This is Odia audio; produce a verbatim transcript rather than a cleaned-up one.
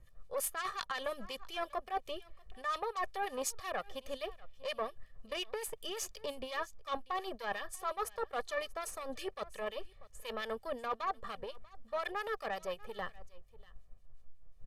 ଓ ଶାହ ଆଲମ ଦ୍ୱିତୀୟଙ୍କ ପ୍ରତି ନାମମାତ୍ର ନିଷ୍ଠା ରଖିଥିଲେ ଏବଂ ବ୍ରିଟିଶ ଇଷ୍ଟ ଇଣ୍ଡିଆ କମ୍ପାନୀ ଦ୍ୱାରା ସମସ୍ତ ପ୍ରଚଳିତ ସନ୍ଧିପତ୍ରରେ ସେମାନଙ୍କୁ ନବାବ ଭାବେ ବର୍ଣ୍ଣନା କରାଯାଇଥିଲା।